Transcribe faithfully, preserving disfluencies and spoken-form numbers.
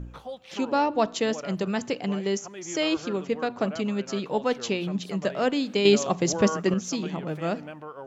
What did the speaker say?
Cuba watchers and domestic analysts say he will favor continuity over change in the early days of his presidency, however.